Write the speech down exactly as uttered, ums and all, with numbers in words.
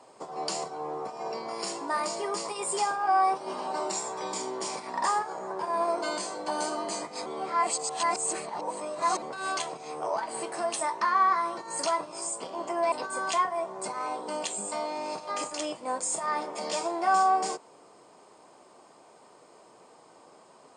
My youth is young. Oh, oh, oh. Hush, hush, open up. What if we close our eyes? What if speaking through it into paradise? Cause we've no time to get alone.